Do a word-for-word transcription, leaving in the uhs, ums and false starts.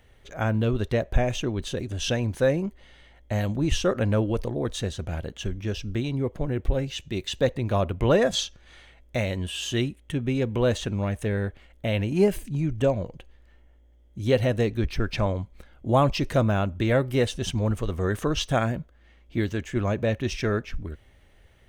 I know that that pastor would say the same thing, and we certainly know what the Lord says about it. So just be in your appointed place, be expecting God to bless, and seek to be a blessing right there. And if you don't yet have that good church home, why don't you come out, be our guest this morning for the very first time here at the True Light Baptist Church. We're